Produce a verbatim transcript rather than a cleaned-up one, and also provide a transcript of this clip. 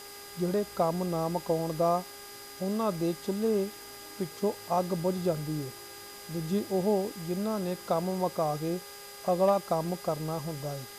ਜਿਹੜੇ ਕੰਮ ਨਾ ਮੁਕਾਉਣ ਦਾ ਉਹਨਾਂ ਦੇ ਚੁੱਲ੍ਹੇ ਪਿੱਛੋਂ ਅੱਗ ਬੁਝ ਜਾਂਦੀ ਹੈ। ਦੂਜੀ ਉਹ ਜਿਨ੍ਹਾਂ ਨੇ ਕੰਮ ਮੁਕਾ ਕੇ ਅਗਲਾ ਕੰਮ ਕਰਨਾ ਹੁੰਦਾ ਹੈ।